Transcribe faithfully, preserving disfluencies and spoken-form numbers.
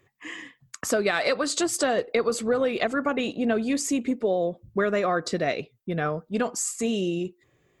So yeah, it was just a, it was really everybody, you know, you see people where they are today, you know, you don't see